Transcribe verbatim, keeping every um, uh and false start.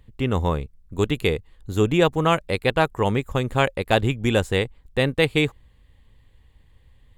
T নহয়, গতিকে যদি আপোনাৰ একেটা ক্ৰমিক সংখ্যাৰ একাধিক বিল আছে, তেন্তে সেই